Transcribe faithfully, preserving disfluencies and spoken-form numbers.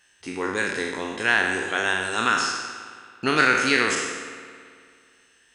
y volverte a encontrar y ojalá nada más. No me refiero